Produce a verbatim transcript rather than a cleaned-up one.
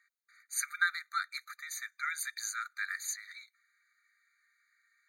Si vous n'avez pas écouté ces deux épisodes de la série,